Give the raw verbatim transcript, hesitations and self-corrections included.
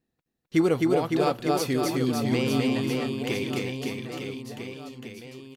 He would have walked up to the main gate.